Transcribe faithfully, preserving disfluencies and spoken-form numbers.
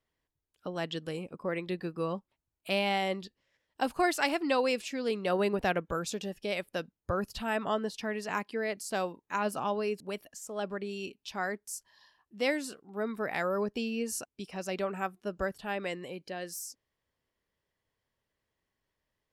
allegedly, according to Google. And of course, I have no way of truly knowing without a birth certificate if the birth time on this chart is accurate. So as always with celebrity charts, there's room for error with these because I don't have the birth time, and it does